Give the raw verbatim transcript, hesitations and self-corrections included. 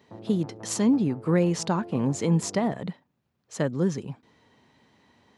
He'd send you gray stockings instead, said Lizzie.